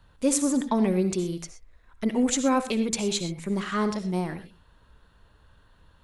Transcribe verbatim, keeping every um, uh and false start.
This was an honor indeed, an autographed invitation from the hand of Mary.